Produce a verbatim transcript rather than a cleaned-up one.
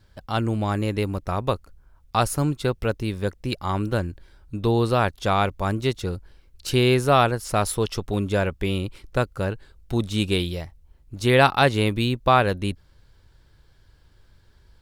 अनुमानें दे मताबक, असम च प्रति व्यक्ति आमदन दो ज्हार चार पंज च छे ज्हार सत्त सौ छपुंजा रपेंऽ तक्कर पुज्जी गेई ऐ, जेह्‌ड़ा अजें बी भारत दी